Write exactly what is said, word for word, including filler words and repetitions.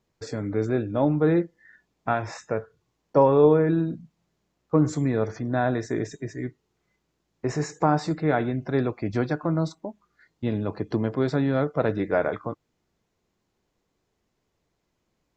desde el nombre hasta todo el consumidor final, ese, ese, ese, ese espacio que hay entre lo que yo ya conozco y en lo que tú me puedes ayudar para llegar al... con-